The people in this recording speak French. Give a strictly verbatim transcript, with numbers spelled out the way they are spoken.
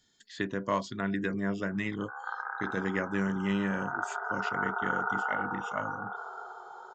ce qui s'était passé dans les dernières années, là, que tu avais gardé un lien euh, aussi proche avec euh, tes frères et tes sœurs.